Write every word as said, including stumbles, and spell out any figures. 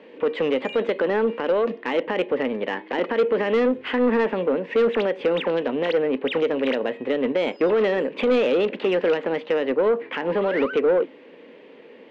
보충제 첫 번째 거는 바로 알파리포산입니다. 알파리포산은 항산화 성분, 수용성과 지용성을 넘나드는 이 보충제 성분이라고 말씀드렸는데, 요거는 체내 에이엠피케이 요소를 활성화시켜가지고 당소모를 높이고